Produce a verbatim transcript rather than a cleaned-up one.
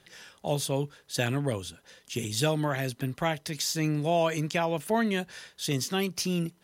Also, Santa Rosa. Jay Zellmer has been practicing law in California since nineteen